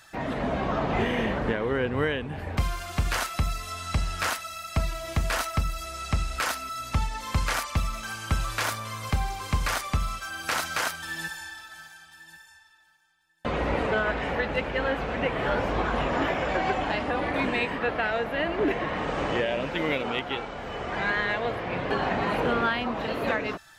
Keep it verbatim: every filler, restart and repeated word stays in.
Yeah, we're in, we're in. Ridiculous, ridiculous line. I hope we make the thousand. Yeah, I don't think we're gonna make it. Uh, we'll see. The line just started.